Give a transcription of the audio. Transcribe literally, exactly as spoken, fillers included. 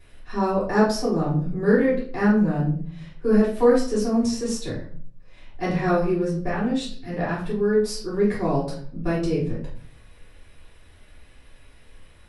How Absalom murdered Amnon, who had forced his own sister, and how he was banished and afterwards recalled by David.